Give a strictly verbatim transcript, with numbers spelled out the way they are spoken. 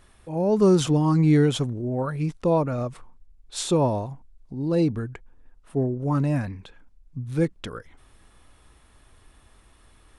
All those long years of war he thought of, saw, labored for one end: victory.